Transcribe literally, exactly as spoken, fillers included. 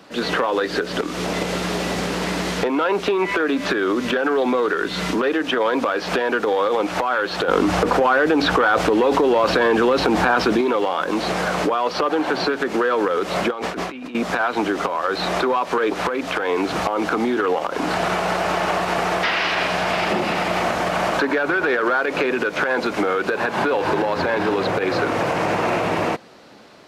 trolley system. In nineteen thirty-two, General Motors, later joined by Standard Oil and Firestone, acquired and scrapped the local Los Angeles and Pasadena lines, while Southern Pacific Railroads junked the P E passenger cars to operate freight trains on commuter lines. Together, they eradicated a transit mode that had built the Los Angeles basin.